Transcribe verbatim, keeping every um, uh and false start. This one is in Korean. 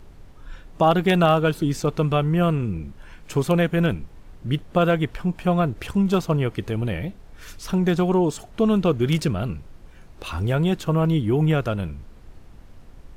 빠르게 나아갈 수 있었던 반면 조선의 배는 밑바닥이 평평한 평저선이었기 때문에 상대적으로 속도는 더 느리지만 방향의 전환이 용이하다는